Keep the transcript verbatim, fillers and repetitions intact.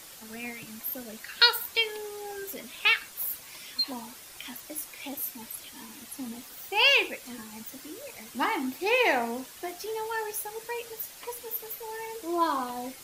wearing silly costumes and hats. Well, because it's Christmas time. It's one of my favorite times of the year. Mine too. But do you know why we celebrate this Christmas, Miss Lauren? Why?